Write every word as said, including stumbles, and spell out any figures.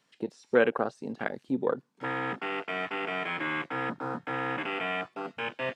gets spread across the entire keyboard.